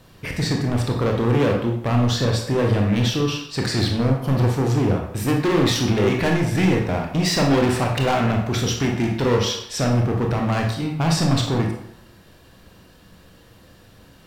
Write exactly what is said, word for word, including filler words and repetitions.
Χτίσε την αυτοκρατορία του πάνω σε αστεία για μίσος, σεξισμό, χονδροφοβία. Δεν τρώει, σου λέει, κάνει δίαιτα. Ίσα μωρή φακλάνα που στο σπίτι τρως σαν υποποταμάκι. Άσε μας κορί...